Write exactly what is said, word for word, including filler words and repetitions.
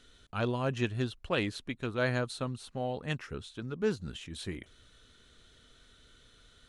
I lodge at his place because I have some small interest in the business, you see."